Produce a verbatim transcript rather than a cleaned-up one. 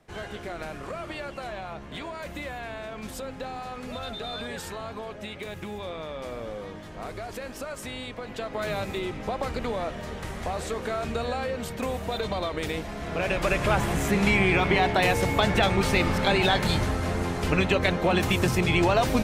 Kaki kanan Rabi Ataya, U I T M sedang mendalui Selangor tiga dua. Agak sensasi pencapaian di babak kedua pasukan The Lions Troop pada malam ini. Berada pada kelas tersendiri Rabi Ataya sepanjang musim, sekali lagi menunjukkan kualiti tersendiri walaupun